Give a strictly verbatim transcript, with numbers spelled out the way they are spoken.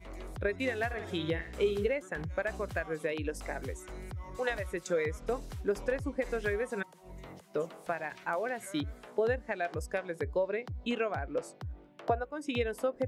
Retiran la rejilla e ingresan para cortar desde ahí los cables. Una vez hecho esto, los tres sujetos regresan al para, ahora sí, poder jalar los cables de cobre y robarlos. Cuando consiguieron su objetivo,